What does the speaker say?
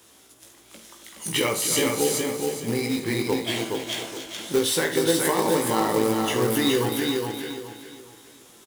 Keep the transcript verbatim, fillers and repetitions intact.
Just simple, simple, needy people. The second and following violence reveal